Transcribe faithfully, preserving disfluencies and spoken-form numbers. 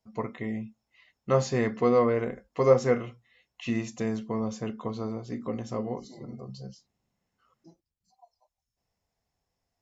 porque, no sé, puedo ver, puedo hacer chistes, puedo hacer cosas así con esa voz, entonces,